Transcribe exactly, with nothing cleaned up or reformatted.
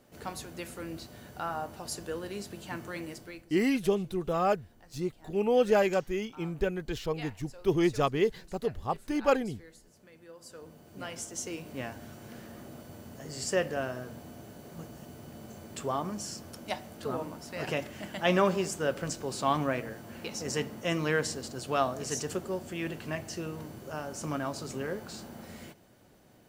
এই যন্ত্রটা যে কোনো জায়গাতেই ইন্টারনেটের সঙ্গে যুক্ত হয়ে যাবে তা তো ভাবতেই পারিনি। Tuomas? Yeah, Tuomas. Yeah. Okay. I know he's the principal songwriter. Yes. Is it and lyricist as well? Yes. Is it difficult for you to connect to uh, someone else's lyrics?